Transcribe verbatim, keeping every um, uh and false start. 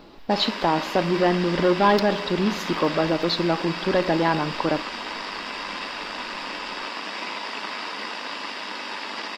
La città sta vivendo un revival turistico basato sulla cultura italiana ancora